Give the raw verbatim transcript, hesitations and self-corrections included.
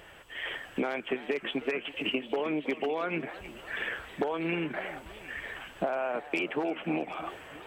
neunzehnhundertsechsundsechzig in Bonn geboren. Bonn, äh, Beethoven